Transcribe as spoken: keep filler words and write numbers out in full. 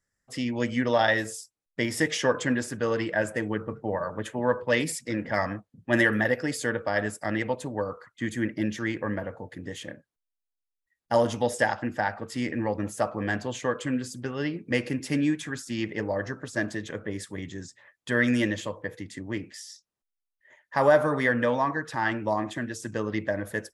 will utilize basic short-term disability as they would before, which will replace income when they are medically certified as unable to work due to an injury or medical condition. Eligible staff and faculty enrolled in supplemental short-term disability may continue to receive a larger percentage of base wages during the initial fifty-two weeks. However, we are no longer tying long-term disability benefits